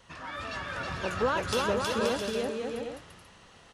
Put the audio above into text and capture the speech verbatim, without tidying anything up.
A black black here.